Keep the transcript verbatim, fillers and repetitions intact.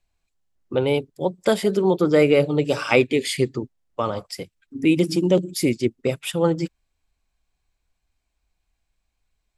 মানে পদ্মা সেতুর মতো জায়গায় এখন নাকি হাইটেক সেতু বানাচ্ছে। তো এটা চিন্তা করছি যে ব্যবসা বাণিজ্য